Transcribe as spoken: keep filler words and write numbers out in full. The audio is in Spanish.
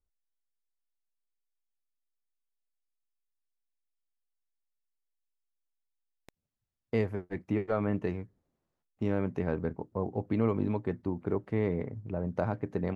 Efectivamente, efectivamente, Alberto. O- Opino lo mismo que tú. Creo que la ventaja que tenemos